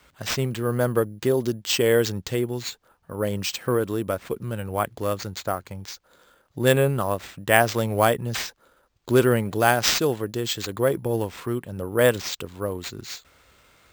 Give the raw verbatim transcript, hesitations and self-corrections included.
I seem to remember gilded chairs and tables, arranged hurriedly by footmen in white gloves and stockings, linen of dazzling whiteness, glittering glass silver dishes, a great bowl of fruit, and the reddest of roses.